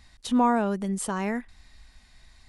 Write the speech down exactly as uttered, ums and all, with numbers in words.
Tomorrow, then, sire.